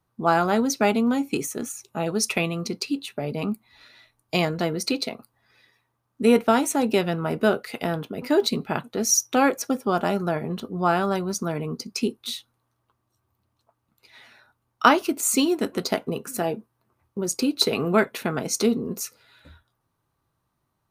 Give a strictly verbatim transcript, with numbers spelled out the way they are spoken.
While I was writing my thesis, I was training to teach writing, and I was teaching. The advice I give in my book and my coaching practice starts with what I learned while I was learning to teach. I could see that the techniques I was teaching worked for my students,